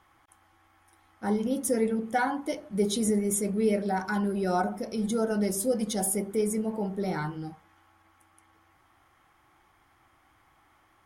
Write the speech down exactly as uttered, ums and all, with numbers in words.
All'inizio riluttante, decise di seguirla a New York il giorno del suo diciassettesimo compleanno.